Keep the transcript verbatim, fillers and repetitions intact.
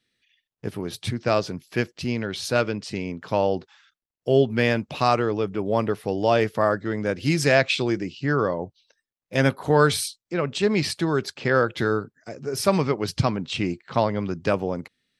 if it was two thousand fifteen or seventeen, called Old Man Potter Lived a Wonderful Life, arguing that he's actually the hero. And of course, you know, Jimmy Stewart's character, some of it was tongue in cheek, calling him the devil. And